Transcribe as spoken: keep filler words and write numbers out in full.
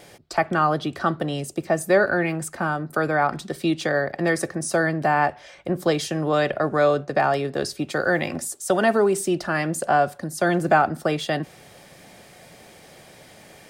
technology companies because their earnings come further out into the future, and there's a concern that inflation would erode the value of those future earnings. So whenever we see times of concerns about inflation,